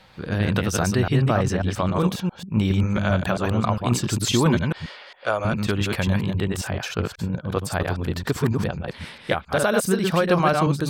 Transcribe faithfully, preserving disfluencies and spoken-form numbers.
äh, interessante Hinweise liefern und neben äh, Personen auch Institutionen. Ähm, natürlich können in den Zeitschriften oder Zeitungen gefunden werden. Ja, das alles will ich heute mal so ein bisschen